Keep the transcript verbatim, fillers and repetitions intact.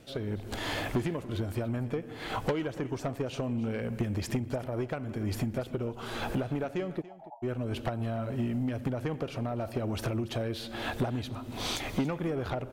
Eh, lo hicimos presencialmente. Hoy las circunstancias son eh, bien distintas, radicalmente distintas, pero la admiración que tiene el Gobierno de España y mi admiración personal hacia vuestra lucha es la misma. Y no quería dejar